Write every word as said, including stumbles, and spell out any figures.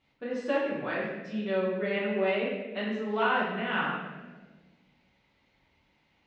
But his second wife, Dino, ran away and is alive now.